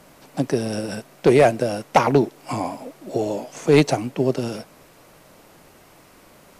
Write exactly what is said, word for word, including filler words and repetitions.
那个对岸的大陆啊，我非常多的